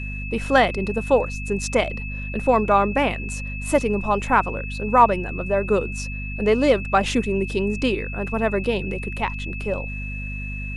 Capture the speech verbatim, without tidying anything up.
They fled into the forests instead, and formed armed bands, setting upon travelers and robbing them of their goods, and they lived by shooting the king's deer and whatever game they could catch and kill.